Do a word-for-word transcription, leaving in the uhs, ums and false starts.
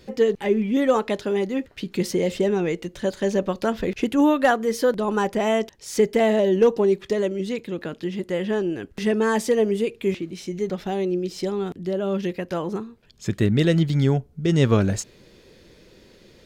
a eu lieu en quatre-vingt-deux, puis que C F I M avait été très, très important. Fait que j'ai toujours gardé ça dans ma tête. C'était là qu'on écoutait la musique, là, quand j'étais jeune. J'aimais assez la musique que j'ai décidé de faire une émission là, dès l'âge de quatorze ans. C'était Mélanie Vigneault, bénévole.